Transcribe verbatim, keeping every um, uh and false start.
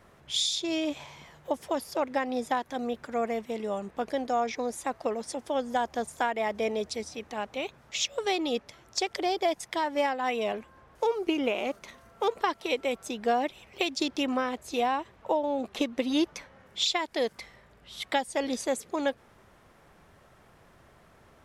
Și a fost organizată micro-revelion. Pe când au ajuns acolo, s-a fost dată starea de necesitate și a venit. Ce credeți că avea la el? Un bilet, un pachet de țigări, legitimația, un chibrit și atât. Și ca să li se spună